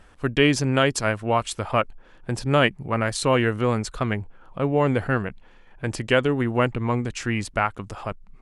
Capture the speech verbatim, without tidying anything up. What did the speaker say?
For days and nights I have watched the hut, and tonight, when I saw your villains coming, I warned the hermit, and together we went among the trees back of the hut.